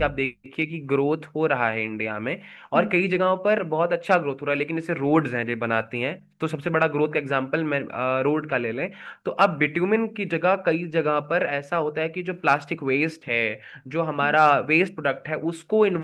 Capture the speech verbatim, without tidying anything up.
आप देखिए कि ग्रोथ हो रहा है इंडिया में, और कई जगहों पर बहुत अच्छा ग्रोथ हो रहा है। लेकिन जैसे रोड्स हैं जो बनाती हैं, तो सबसे बड़ा ग्रोथ का एग्जांपल मैं रोड का ले लें, तो अब बिट्यूमिन की जगह कई जगह पर ऐसा होता है कि जो प्लास्टिक वेस्ट है, जो हमारा वेस्ट प्रोडक्ट है, उसको